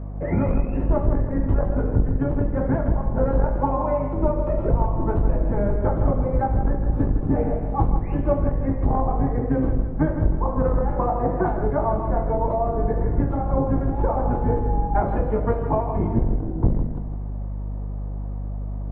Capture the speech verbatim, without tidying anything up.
Your friends call me.